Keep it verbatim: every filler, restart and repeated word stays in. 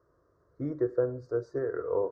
He defends the hero.